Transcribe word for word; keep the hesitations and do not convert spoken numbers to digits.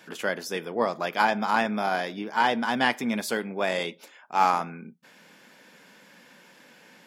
to try to save the world. Like I'm, I'm, uh, you, I'm, I'm acting in a certain way. Um,